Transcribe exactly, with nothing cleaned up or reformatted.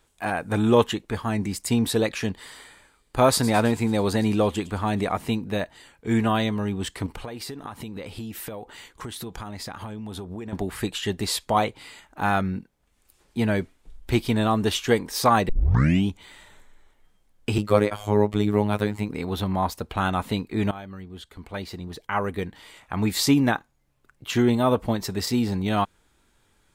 uh, the logic behind his team selection. Personally, I don't think there was any logic behind it. I think that Unai Emery was complacent. I think that he felt Crystal Palace at home was a winnable fixture despite, um, you know, picking an understrength side. He got it horribly wrong. I don't think that it was a master plan. I think Unai Emery was complacent. He was arrogant. And we've seen that during other points of the season. You know,